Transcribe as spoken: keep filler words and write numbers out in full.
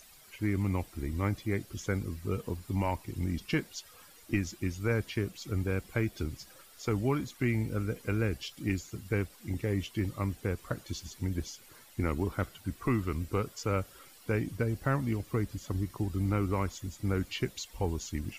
actually a monopoly. ninety-eight percent of the of the market in these chips is is their chips and their patents. So what it's being alle alleged is that they've engaged in unfair practices. I mean, this, you know, will have to be proven, but uh, they they apparently operated something called a no license, no chips policy, which